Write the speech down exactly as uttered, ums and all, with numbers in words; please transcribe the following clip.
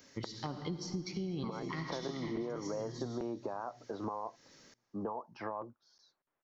of instantaneous My seven-year resume gap is marked "not drugs".